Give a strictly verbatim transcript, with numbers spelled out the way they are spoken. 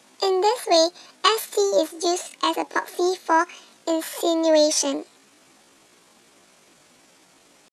In this way, S T is used as a proxy for insinuation.